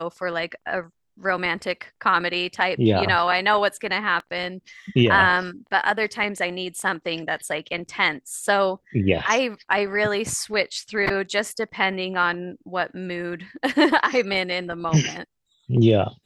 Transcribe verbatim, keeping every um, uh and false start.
for like a romantic comedy type, yeah. you know, I know what's going to happen. Yeah. Um, but other times I need something that's like intense. So yes. I, I really switch through just depending on what mood I'm in in the moment. Yeah.